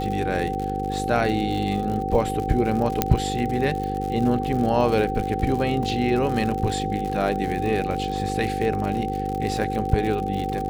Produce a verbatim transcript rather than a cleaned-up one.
ti direi stai in un posto più remoto possibile e non ti muovere, perché più vai in giro meno possibilità hai di vederla. Cioè se stai ferma lì e sai che è un periodo di temporale